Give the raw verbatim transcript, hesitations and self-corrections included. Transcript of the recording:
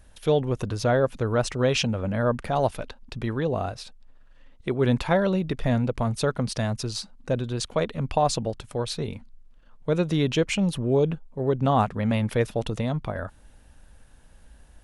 filled with the desire for the restoration of an Arab caliphate, to be realized. It would entirely depend upon circumstances that it is quite impossible to foresee, whether the Egyptians would or would not remain faithful to the empire.